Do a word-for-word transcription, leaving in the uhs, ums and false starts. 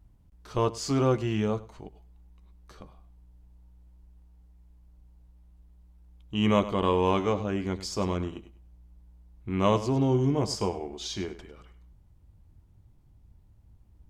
桂木弥子か。今から我が輩が貴様に謎のうまさを教えてやる。